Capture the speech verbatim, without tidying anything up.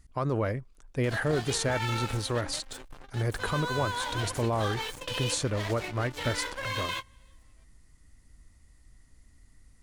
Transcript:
On the way, they had heard the sad news of his arrest, and they had come at once to Mister Lowry to consider what might best be done.